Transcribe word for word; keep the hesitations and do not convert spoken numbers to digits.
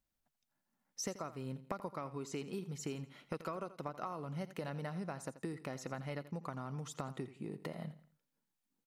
Sekaviin, pakokauhuisiin ihmisiin, jotka odottavat aallon hetkenä minä hyvänsä pyyhkäisevän heidät mukanaan mustaan tyhjyyteen.